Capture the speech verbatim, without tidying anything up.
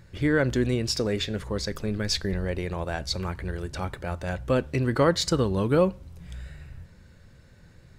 Here I'm doing the installation. Of course, I cleaned my screen already and all that, so I'm not going to really talk about that. But in regards to the logo,